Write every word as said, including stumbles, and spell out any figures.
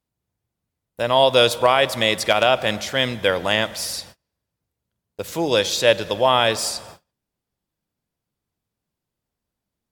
Then all those bridesmaids got up and trimmed their lamps. The foolish said to the wise,